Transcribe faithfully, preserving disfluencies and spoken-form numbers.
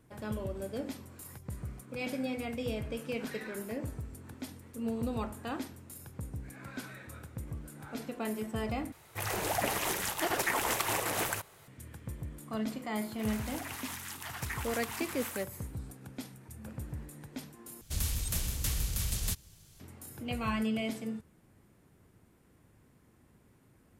ആക്കാൻ പോകുന്നത്. ഇതിനായിട്ട് ഞാൻ രണ്ട് ഏത്തക്ക എടുത്തിട്ടുണ്ട്, മൂന്ന് മുട്ട, കുറച്ച് പഞ്ചസാര, കുറച്ച് കാഷ്യൂനട്ട്, കുറച്ച് കിസ്മിസ്, പിന്നെ വാനില എസൻസ്.